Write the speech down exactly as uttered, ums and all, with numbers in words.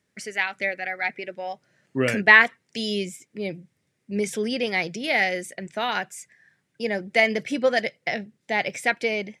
sources out there that are reputable, right. combat these, you know, misleading ideas and thoughts, you know, then the people that uh, that accepted